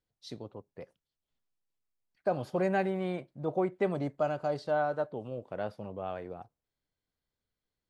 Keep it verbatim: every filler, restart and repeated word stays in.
仕事って。しかもそれなりにどこ行っても立派な会社だと思うから、その場合は。